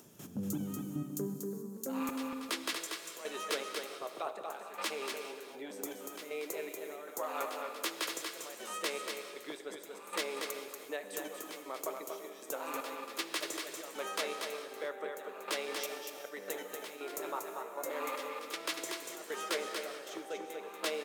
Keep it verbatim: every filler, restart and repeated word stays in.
Everything, am I, am I, am I, shoes like, like,